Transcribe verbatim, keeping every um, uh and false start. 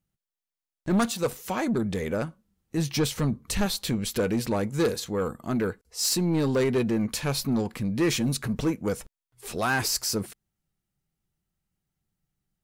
And much of the fiber data is just from test tube studies like this, where under simulated intestinal conditions, complete with flasks of